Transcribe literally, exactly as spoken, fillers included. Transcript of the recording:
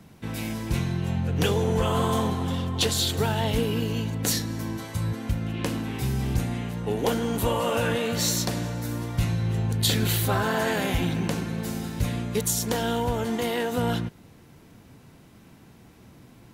but no wrong, just right. One voice to find. It's now or never.